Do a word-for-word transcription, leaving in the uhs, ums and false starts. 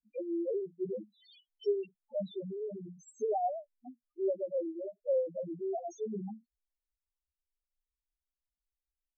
el vehículo que consumía electricidad y luego de ello eh, vendía gasolina.